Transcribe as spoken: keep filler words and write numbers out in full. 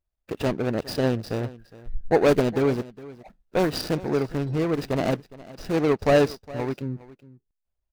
get jump to the next scene. So what we're going to do is a very simple little thing here. We're just going to add two little players, or we can